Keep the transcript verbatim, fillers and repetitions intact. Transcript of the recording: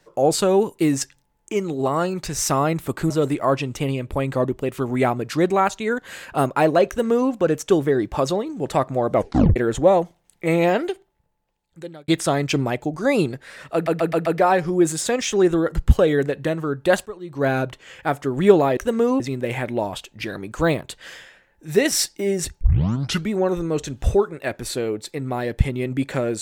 also is in line to sign Facunzo, the Argentinian point guard who played for Real Madrid last year. Um, I like the move, but it's still very puzzling. We'll talk more about that later as well. And the Nuggets signed JaMychal Green, a, a, a, a guy who is essentially the, the player that Denver desperately grabbed after realizing the move they had lost Jeremy Grant. This is to be one of the most important episodes, in my opinion, because